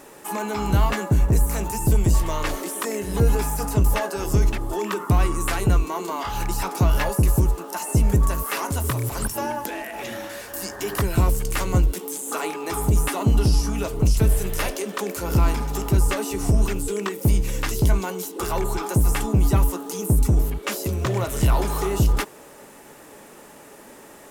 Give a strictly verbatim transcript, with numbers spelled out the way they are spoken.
Meinem Namen ist kein Diss für mich, Mann. Ich seh Lilith zittern vor der Rückrunde bei seiner Mama. Ich hab herausgefunden, dass sie mit deinem Vater verwandt war. Wie ekelhaft kann man bitte sein? Nennst mich Sonderschüler und stellst den Dreck in Bunker rein. Digga, solche Hurensöhne wie dich kann man nicht brauchen. Das, was du im Jahr verdienst, tu ich im Monat rauche ich.